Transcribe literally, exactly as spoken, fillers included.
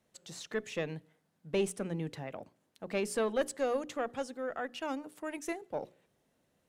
description based on the new title. Okay, so let's go to our Puzzle Guru Art Chung for an example.